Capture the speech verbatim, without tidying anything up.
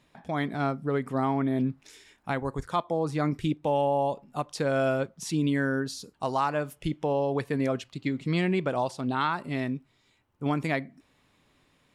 point uh, really grown, and I work with couples, young people, up to seniors, a lot of people within the L G B T Q community, but also not. And the one thing I